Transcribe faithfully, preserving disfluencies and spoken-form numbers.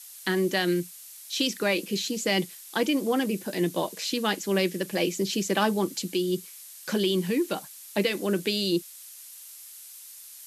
And um, she's great because she said, I didn't want to be put in a box. She writes all over the place. And she said, I want to be Colleen Hoover. I don't want to be